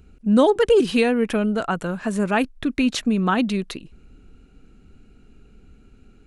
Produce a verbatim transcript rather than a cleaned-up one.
Nobody here, returned the other, has a right to teach me my duty.